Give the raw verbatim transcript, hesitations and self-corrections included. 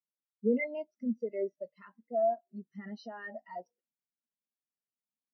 Winternitz considers the Katha Upanishad as